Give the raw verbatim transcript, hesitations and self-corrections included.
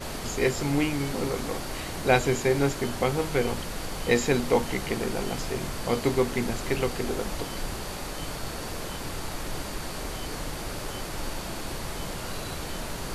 Es muy... No, no, no, las escenas que pasan, pero es el toque que le da la serie. ¿O tú qué opinas? ¿Qué es lo que le da el toque?